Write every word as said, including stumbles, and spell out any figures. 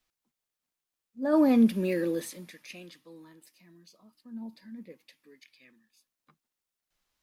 Low-end mirrorless interchangeable lens cameras offer an alternative to bridge cameras.